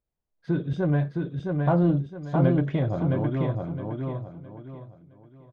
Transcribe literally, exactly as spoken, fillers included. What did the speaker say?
是是没是是没他是是没被骗很多，就很多就很多就很多就。